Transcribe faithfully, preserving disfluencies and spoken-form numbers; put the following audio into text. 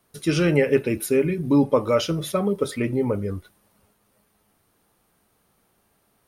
Достижения этой цели был погашен в самый последний момент.